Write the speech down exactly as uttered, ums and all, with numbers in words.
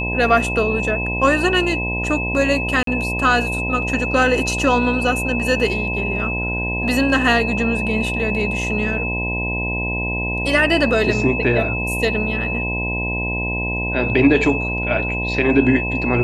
revaçta olacak. O yüzden hani çok böyle kendimizi taze tutmak, çocuklarla iç içe olmamız aslında bize de iyi geliyor. Bizim de hayal gücümüz genişliyor diye düşünüyorum. İleride de böyle Kesinlikle ya. isterim yani. Beni de çok, seni de büyük ihtimalle